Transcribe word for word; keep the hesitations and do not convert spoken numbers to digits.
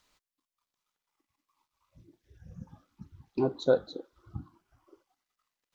अच्छा अच्छा।